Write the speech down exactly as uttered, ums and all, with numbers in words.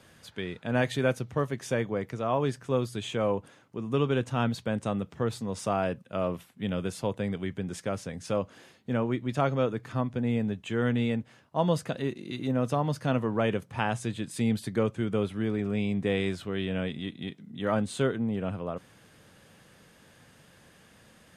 Spee. And actually, that's a perfect segue because I always close the show with a little bit of time spent on the personal side of, you know, this whole thing that we've been discussing. So, you know, we, we talk about the company and the journey, and almost, you know, it's almost kind of a rite of passage, it seems, to go through those really lean days where, you know, you, you, you're uncertain, you don't have a lot of